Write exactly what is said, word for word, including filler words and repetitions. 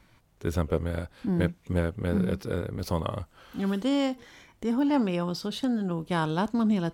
Till exempel med, mm. med, med, med, mm. ett, med sådana. Ja, men det, det håller jag med om. Så känner nog alla att man hela